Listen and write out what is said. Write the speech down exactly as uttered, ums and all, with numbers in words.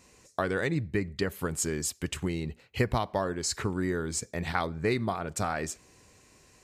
are there any big differences between hip hop artists' careers and how they monetize?